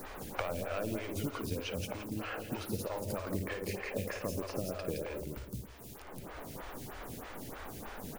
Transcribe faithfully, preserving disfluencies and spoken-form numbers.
Bei einigen Fluggesellschaften muss das Aufnahmegepäck extra bezahlt werden.